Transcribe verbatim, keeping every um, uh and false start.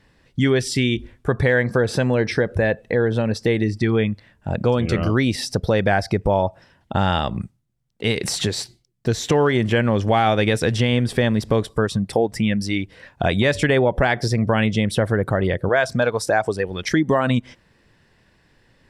U S C preparing for a similar trip that Arizona State is doing, uh, going yeah. to Greece to play basketball. Um, it's just, the story in general is wild. I guess a James family spokesperson told T M Z uh, yesterday while practicing, Bronny James suffered a cardiac arrest. Medical staff was able to treat Bronny.